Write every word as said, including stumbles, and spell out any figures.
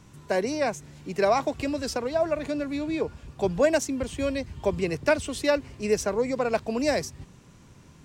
tareas y trabajos que hemos desarrollado en la región del Biobío, con buenas inversiones, con bienestar social y desarrollo para las comunidades.